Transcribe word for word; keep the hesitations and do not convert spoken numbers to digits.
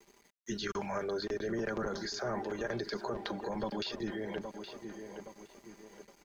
igihe umuhanuzi yeremiya yaguraga isambu yanditse ko tugomba gushyira ibintu